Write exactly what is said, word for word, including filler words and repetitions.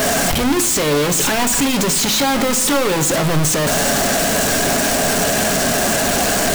In this series, I ask leaders to share their stories of uncertainty.